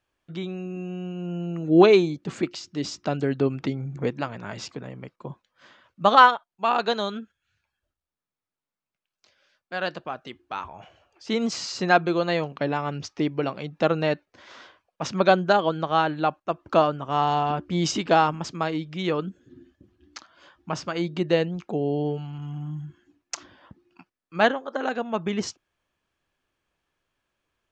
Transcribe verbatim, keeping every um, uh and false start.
Naging way to fix this Thunderdome thing. Wait lang, inayos ko na yung mic ko. Baka, baka ganun. Pero ito pa, tip pa ako. Since sinabi ko na yung kailangan stable ang internet, mas maganda kung naka-laptop ka o naka-P C ka, mas maigi yun. Mas maigi din kung meron ka talagang mabilis